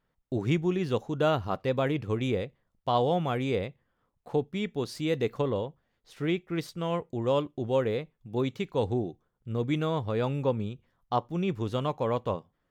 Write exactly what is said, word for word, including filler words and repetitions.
উহি বুলি যশোদা হাতে বাড়ি ধৰিয়ে পাৱ মাৰিয়ে খপি পচিয়ে দেখল শ্ৰীকৃষ্ণৰ উৰল উৱৰে বৈঠি কহো নবীন হয়ঙ্গমী আপুনি ভোজন কৰত।